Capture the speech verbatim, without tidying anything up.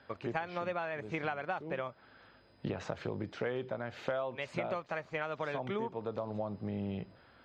Quizás no deba de decir la verdad, pero me siento traicionado por el club.